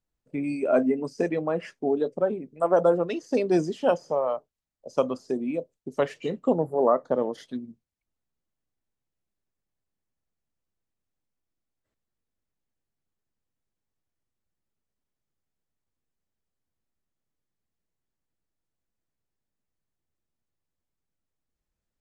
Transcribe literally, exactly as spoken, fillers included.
que ali não seria uma escolha para ir. Na verdade, eu nem sei ainda existe essa, essa doceria, porque faz tempo que eu não vou lá, cara. Eu acho que.